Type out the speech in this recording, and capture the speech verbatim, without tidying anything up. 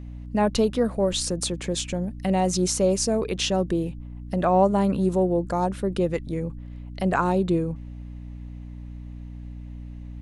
Now take your horse, said Sir Tristram, and as ye say so, it shall be, and all thine evil will God forgive it you, and I do.